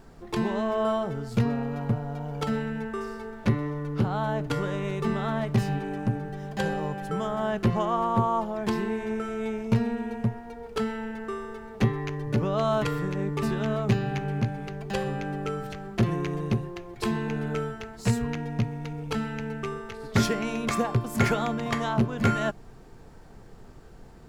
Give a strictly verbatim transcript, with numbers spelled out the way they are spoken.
Was right. I played my team, helped my party, but victory proved bittersweet. The change that was coming, I would never